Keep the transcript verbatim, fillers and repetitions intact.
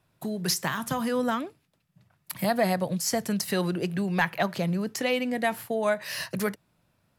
Cool bestaat al heel lang. He, we hebben ontzettend veel. Ik doe, maak elk jaar nieuwe trainingen daarvoor. Het wordt